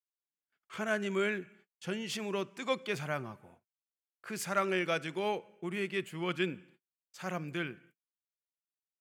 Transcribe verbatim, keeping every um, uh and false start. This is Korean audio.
하나님을 전심으로 뜨겁게 사랑하고 그 사랑을 가지고 우리에게 주어진 사람들,